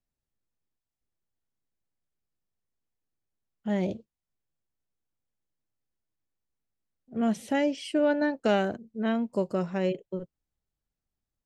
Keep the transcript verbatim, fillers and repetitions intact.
はい。まあ、最初はなんか何個か入ろう。